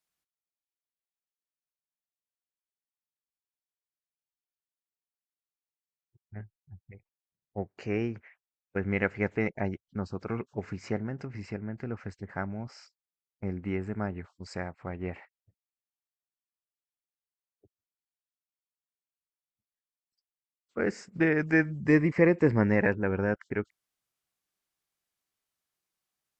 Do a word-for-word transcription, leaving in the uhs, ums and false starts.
Ah, ok. Ok, pues mira, fíjate, ahí- nosotros oficialmente, oficialmente lo festejamos el diez de mayo, o sea, fue ayer. Pues de, de, de diferentes maneras, la verdad, creo